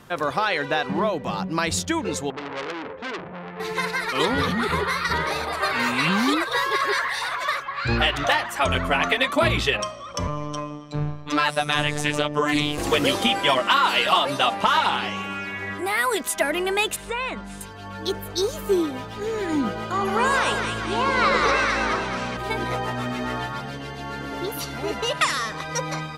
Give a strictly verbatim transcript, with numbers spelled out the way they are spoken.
Ever hired that robot, my students will be relieved too. And that's how to crack an equation. Mathematics is a breeze when you keep your eye on the pie. Now it's starting to make sense. It's easy. Hmm. All right. Yeah. Yeah.